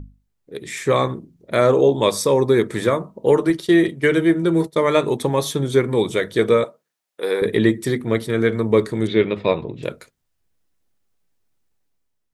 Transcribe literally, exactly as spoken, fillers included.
E, Şu an eğer olmazsa orada yapacağım. Oradaki görevim de muhtemelen otomasyon üzerine olacak ya da e, elektrik makinelerinin bakımı üzerine falan olacak.